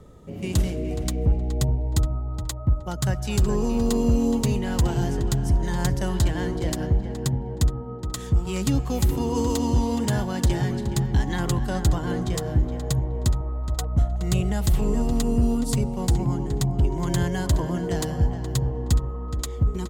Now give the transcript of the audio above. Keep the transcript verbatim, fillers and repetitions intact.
Wakati huu ninawaza, sina hata ujanja. Ye yuko funa wajanja, anaruka kwanja. Ninafu sipomona, kimona na konda. Na